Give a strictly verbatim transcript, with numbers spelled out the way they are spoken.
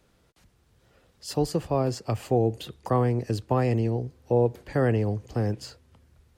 Salsifies are forbs growing as biennial or perennial plants.